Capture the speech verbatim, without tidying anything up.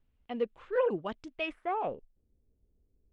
And the crew, what did they say?